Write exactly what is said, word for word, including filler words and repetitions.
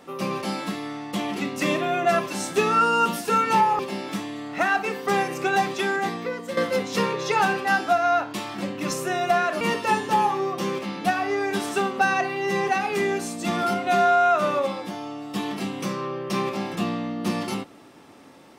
You didn't have to stoop so low. Have your friends collect your records and then change your number. I guess that I don't get that low. Now you're just somebody that I used to know.